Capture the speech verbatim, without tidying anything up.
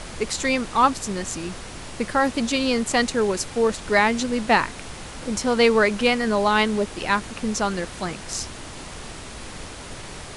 extreme obstinacy, the Carthaginian center was forced gradually back, until they were again in a line with the Africans on their flanks.